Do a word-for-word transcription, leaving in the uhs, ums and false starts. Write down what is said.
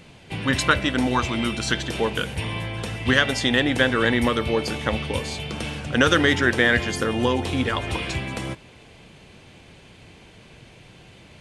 We expect even more as we move to sixty-four bit. We haven't seen any vendor or any motherboards that come close. Another major advantage is their low heat output.